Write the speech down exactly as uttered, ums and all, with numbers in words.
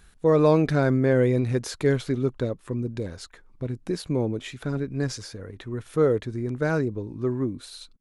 For a long time Marian had scarcely looked up from the desk, but at this moment she found it necessary to refer to the invaluable Larousse.